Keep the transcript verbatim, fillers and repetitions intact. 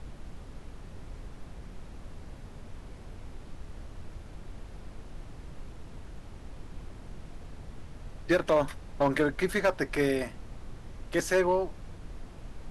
Cierto, aunque aquí fíjate que, que ese ego